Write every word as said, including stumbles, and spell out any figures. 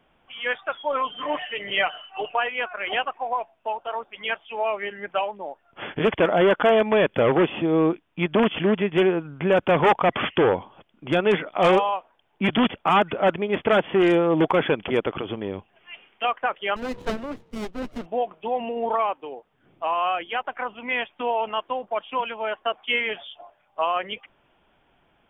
Ёсць такое ўзрушэнне ў паветры. Я такого, паўтаруся, не адчуваў вельмі даўно. Віктор, а якая мэта? Вось э, ідуць людзі для таго, каб што? Яны ж а, ідуць ад адміністрацыі Лукашэнкі, я так разумею. Так, так, яны цалюсці ідуць у бок дому ўраду. А, я так разумею, што натоўп ачолівае Статкевіч а, не